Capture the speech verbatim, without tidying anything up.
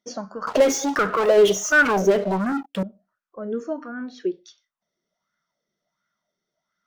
son cours classique au collège Saint-Joseph de Menton, au Nouveau-Brunswick.